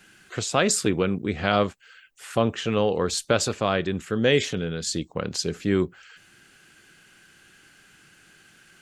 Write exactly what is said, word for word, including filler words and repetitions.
precisely when we have functional or specified information in a sequence. If you